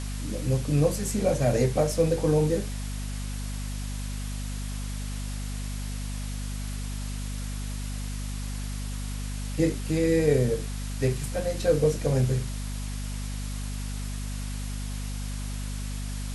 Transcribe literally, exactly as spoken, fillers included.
No, no, no sé si las arepas son de Colombia. ¿Qué, qué, de qué están hechas básicamente?